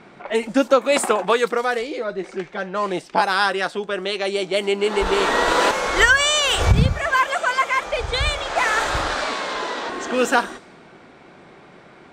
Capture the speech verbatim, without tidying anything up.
E tutto questo voglio provare io adesso il cannone, spararia, super mega, yeah, yeah, ne, ne, ne, ne. Lui, devi provarlo con la carta igienica. Scusa.